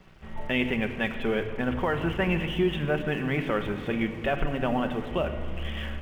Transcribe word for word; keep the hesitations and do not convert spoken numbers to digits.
anything that's next to it. And of course, this thing is a huge investment in resources, so you definitely don't want it to explode.